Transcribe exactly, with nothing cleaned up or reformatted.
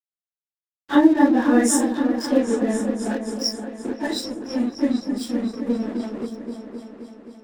I remember how I sat on the table there with breakfast, touched the tin print and showed the